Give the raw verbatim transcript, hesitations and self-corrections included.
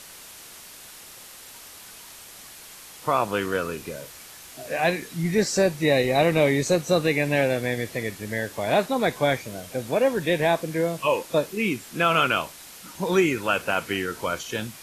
Probably really good. I, you just said, yeah, I don't know, you said something in there that made me think of Jamiroquai. That's not my question, though, because whatever did happen to him... Oh, but please. No, no, no. Please let that be your question.